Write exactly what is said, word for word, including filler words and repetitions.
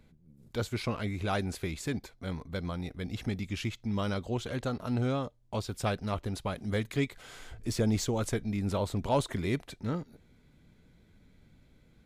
dass wir schon eigentlich leidensfähig sind. Wenn, wenn, man, wenn ich mir die Geschichten meiner Großeltern anhöre, aus der Zeit nach dem Zweiten Weltkrieg, ist ja nicht so, als hätten die in Saus und Braus gelebt, ne?